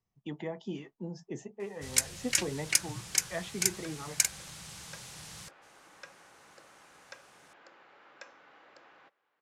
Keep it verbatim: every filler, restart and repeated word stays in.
E o pior é que esse, esse foi, né? Tipo, eu acho que de três anos.